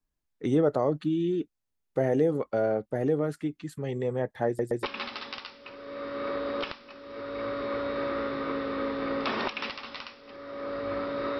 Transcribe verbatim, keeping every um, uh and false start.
ये बताओ कि पहले व- अ, पहले वर्ष के किस महीने में अट्ठाईस।